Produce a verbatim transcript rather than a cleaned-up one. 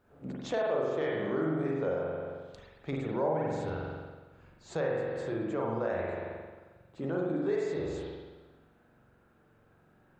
The chap I was sharing a room with, uh, Peter Robinson, said to John Legg, "Do you know who this is?"